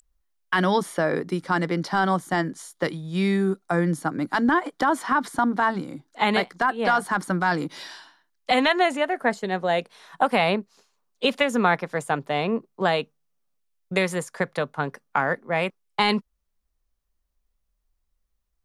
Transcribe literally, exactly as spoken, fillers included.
And also the kind of internal sense that you own something. And that does have some value. And like it, that yeah. does have some value. And then there's the other question of like, okay, if there's a market for something, like there's this CryptoPunk art, right? And